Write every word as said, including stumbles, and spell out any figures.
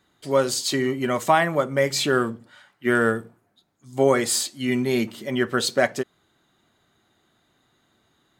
was to, you know, find what makes your your voice unique and your perspective.